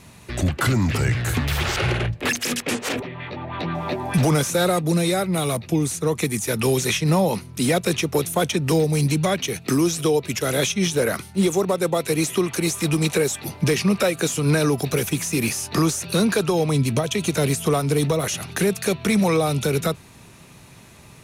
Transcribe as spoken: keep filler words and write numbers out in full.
cu cântec. Bună seara, bună iarna la Puls Rock ediția douăzeci și nouă. Iată ce pot face două mâini dibace, plus două picioare așișderea. E vorba de bateristul Cristi Dumitrescu. Deci nu taică sunelul cu prefix Iris. Plus încă două mâini dibace, chitaristul Andrei Bălașa. Cred că primul l-a întărâtat